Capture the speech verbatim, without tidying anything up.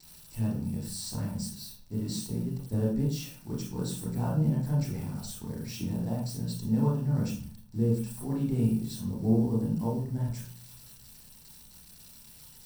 Academy of Sciences. It is stated that a bitch which was forgotten in a country house where she had access to no other nourishment lived forty days on the wool of an old mattress.